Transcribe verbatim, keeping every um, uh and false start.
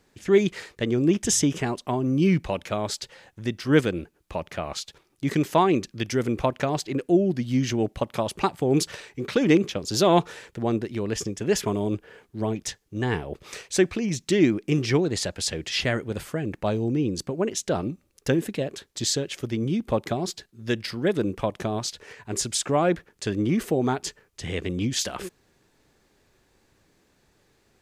three, then you'll need to seek out our new podcast, The Driven Podcast. You can find The Driven Podcast in all the usual podcast platforms, including, chances are, the one that you're listening to this one on right now. So please do enjoy this episode, share it with a friend by all means. But when it's done, don't forget to search for the new podcast, The Driven Podcast, and subscribe to the new format to hear the new stuff.